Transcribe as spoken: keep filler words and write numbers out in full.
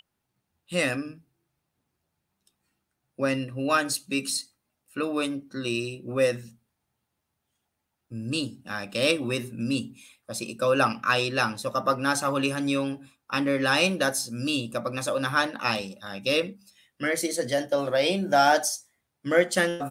him when Juan speaks fluently with me. Okay? With me. Kasi ikaw lang, I lang. So kapag nasa hulihan yung underline, that's me. Kapag nasa unahan, I. Okay? Mercy is a gentle rain. That's merchant